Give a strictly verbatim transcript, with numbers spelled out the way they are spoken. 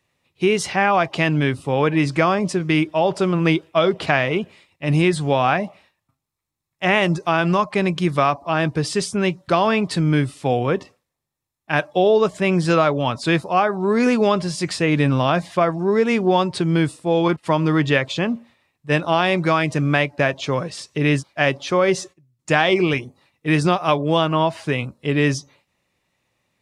Here's how I can move forward. It is going to be ultimately okay, and here's why. And I'm not going to give up. I am persistently going to move forward at all the things that I want. So if I really want to succeed in life, if I really want to move forward from the rejection, then I am going to make that choice. It is a choice daily. It is not a one-off thing. It is